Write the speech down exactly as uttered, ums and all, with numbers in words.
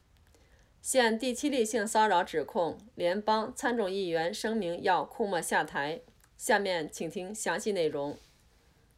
现第七例性骚扰指控，联邦参众议员声明要库莫下台。下面请听详细内容。